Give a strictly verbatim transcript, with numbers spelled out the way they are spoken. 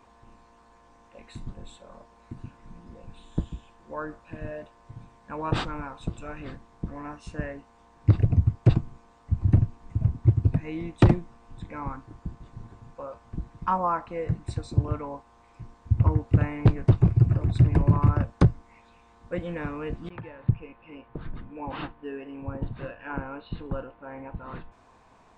X this up. Yes. WordPad. Now watch my mouse. It's right here. And when I say hey YouTube, it's gone. But I like it. It's just a little old thing. It helps me a lot. But you know, it, you guys can't, can't won't have to do it anyways. But I don't know, it's just a little thing I thought.